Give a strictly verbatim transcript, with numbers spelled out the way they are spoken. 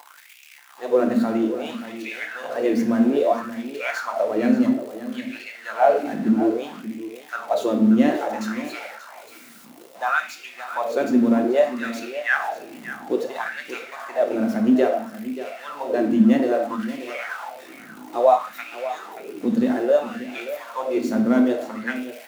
Ya bulan kali ini hanya ditemani oleh mata wayangnya. Jalal ditemui tanpa suaminya adanya dalam potret liburannya Putri Atik tidak mengenakan hijab, menggantinya dengan awak Putri Alem di Instagram yang